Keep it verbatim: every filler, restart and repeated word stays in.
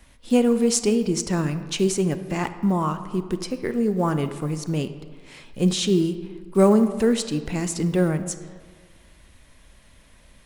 He had overstayed his time chasing a fat moth he particularly wanted for his mate, and she, growing thirsty past endurance,